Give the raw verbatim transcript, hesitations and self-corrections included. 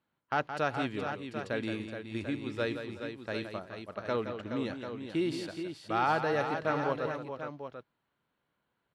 hata hivyo litalidhihibu dhaifu taifa watakalolitumia, kisha baada ya kitambo